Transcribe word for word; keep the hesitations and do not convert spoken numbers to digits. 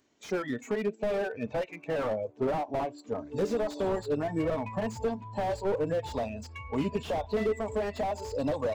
Sure you're treated fair and taken care of throughout life's journey. Visit our stores in Raymond, Princeton, Tazewell, and Richlands, where you can shop ten different franchises and over a